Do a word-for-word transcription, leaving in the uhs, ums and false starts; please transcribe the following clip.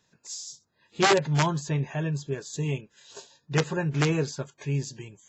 Here at Mount Saint Helens, we are seeing different layers of trees being